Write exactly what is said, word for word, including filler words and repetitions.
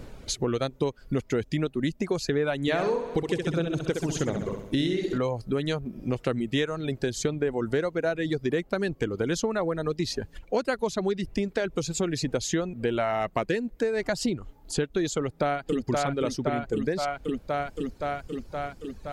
Por lo tanto, nuestro destino turístico se ve dañado porque este tren no esté funcionando. Y los dueños nos transmitieron la intención de volver a operar ellos directamente el hotel. Eso es una buena noticia. Otra cosa muy distinta es el proceso de licitación de la patente de casinos, ¿cierto? Y eso lo está, lo está impulsando lo está, la superintendencia. Lo está, lo está, lo está, lo está, lo está.